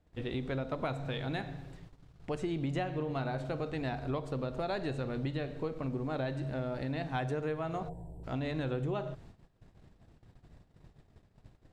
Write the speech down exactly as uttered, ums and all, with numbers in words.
એ પહેલાં તપાસ થઈ અને પછી બીજા ગૃહમાં રાષ્ટ્રપતિને લોકસભા અથવા રાજ્યસભા બીજા કોઈ પણ ગૃહમાં રાજ્ય એને હાજર રહેવાનો અને એને રજૂઆત